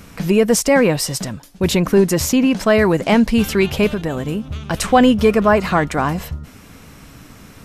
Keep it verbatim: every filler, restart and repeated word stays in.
via the stereo system, which includes a C D player with M P three capability, a twenty gigabyte hard drive,